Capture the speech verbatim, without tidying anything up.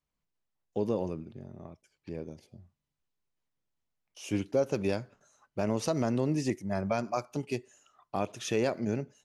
O da olabilir yani artık bir yerden sonra. Sürükler tabii ya. Ben olsam ben de onu diyecektim. Yani ben baktım ki artık şey yapmıyorum.